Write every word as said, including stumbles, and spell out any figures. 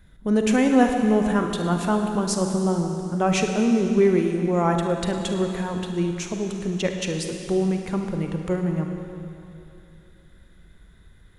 When the train left Northampton, I found myself alone, and I should only weary were I to attempt to recount the troubled conjectures that bore me company to Birmingham.